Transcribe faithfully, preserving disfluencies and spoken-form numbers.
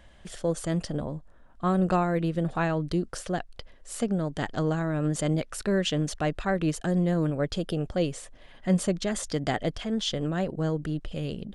faithful sentinel, on guard even while Duke slept, signaled that alarums and excursions by parties unknown were taking place, and suggested that attention might well be paid.